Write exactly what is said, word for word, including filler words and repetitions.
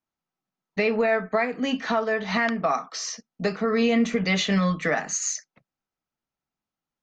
They wear brightly colored hanboks, the Korean traditional dress.